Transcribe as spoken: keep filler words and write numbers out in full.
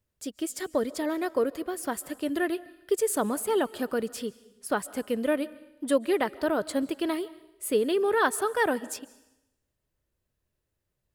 ଚିକିତ୍ସା ପରିଚାଳନା କରୁଥିବା ସ୍ୱାସ୍ଥ୍ୟ କେନ୍ଦ୍ରରେ କିଛି ସମସ୍ୟା ଲକ୍ଷ୍ୟ କରିଛି। ସ୍ୱାସ୍ଥ୍ୟ କେନ୍ଦ୍ରରେ ଯୋଗ୍ୟ ଡାକ୍ତର ଅଛନ୍ତି କି ନାହିଁ, ସେ ନେଇ ମୋର ଆଶଙ୍କା ରହିଛି।